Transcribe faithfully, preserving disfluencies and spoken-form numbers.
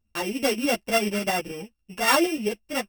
ಐದಡಿ ಎತ್ತರ ಇರೋದಾದ್ರೆ ಗಾಳಿ ಎತ್ತರ